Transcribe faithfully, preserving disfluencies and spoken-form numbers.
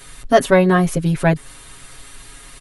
That's very nice of you, Fred.